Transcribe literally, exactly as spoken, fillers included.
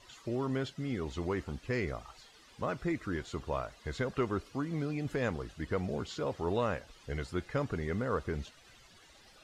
Four missed meals away from chaos. My Patriot Supply has helped over three million families become more self-reliant and is the company Americans